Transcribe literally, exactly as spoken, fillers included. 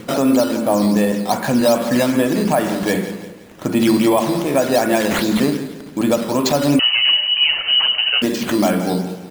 어떤 자들 가운데 악한 자와 불량배들이 다 이르되 그들이 우리와 함께 가지 아니하였은즉 우리가 도로 찾은 데 주지 말고